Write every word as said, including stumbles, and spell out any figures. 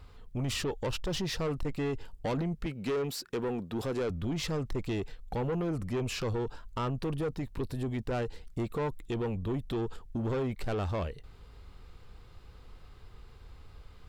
উনিশশো অষ্টাশি সাল থেকে অলিম্পিক গেমস এবং দুই হাজার দুই সাল থেকে কমনওয়েলথ গেমস সহ আন্তর্জাতিক প্রতিযোগিতায় একক এবং দ্বৈত উভয়ই খেলা হয়।